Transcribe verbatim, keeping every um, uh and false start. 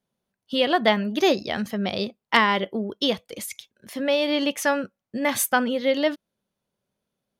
hela den grejen för mig är oetisk. För mig är det liksom nästan irrelevant.